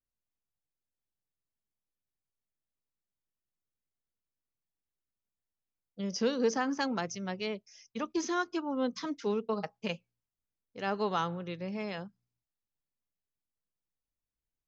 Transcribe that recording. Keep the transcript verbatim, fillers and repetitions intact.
예 저는 그래서 항상 마지막에 "이렇게 생각해 보면 참 좋을 것 같아."라고 마무리를 해요.